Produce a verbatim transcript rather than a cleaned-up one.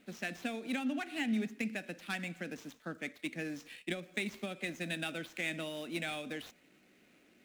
said. So, you know, on the one hand, you would think that the timing for this is perfect because, you know, Facebook is in another scandal. You know, there's